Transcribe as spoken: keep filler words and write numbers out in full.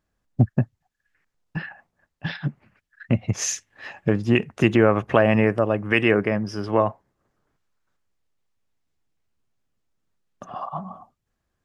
Nice. Have you, did you ever play any of the like video games as well? Oh.